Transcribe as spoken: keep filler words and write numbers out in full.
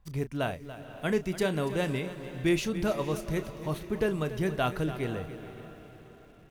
घेतलाय आणि तिच्या नवऱ्याने बेशुद्ध अवस्थेत हॉस्पिटलमध्ये दाखल केलंय.